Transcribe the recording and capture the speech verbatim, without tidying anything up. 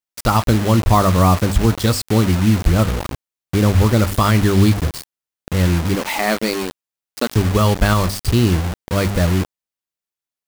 stopping one part of our offense, we're just going to use the other one. You know, we're going to find your weakness. And, you know, having such a well-balanced team like that, we